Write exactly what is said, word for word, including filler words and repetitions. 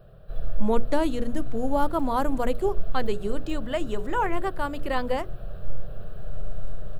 மொட்டா இருந்து பூவாக மாறும் வரைக்கும் அந்த யூடியூப்ல எவ்வளவு அழகா காமிக்கிறாங்க.